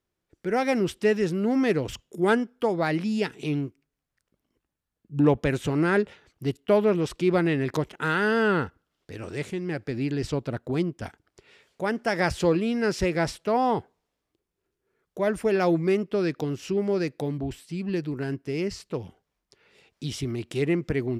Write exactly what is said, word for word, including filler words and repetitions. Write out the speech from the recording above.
Pero hagan ustedes números, ¿cuánto valía en lo personal de todos los que iban en el coche? Ah, pero déjenme a pedirles otra cuenta. ¿Cuánta gasolina se gastó? ¿Cuál fue el aumento de consumo de combustible durante esto? Y si me quieren preguntar,